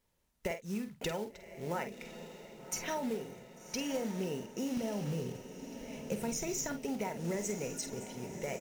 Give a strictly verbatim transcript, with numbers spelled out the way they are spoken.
that you don't like, tell me, D M me, email me. If I say something that resonates with you, that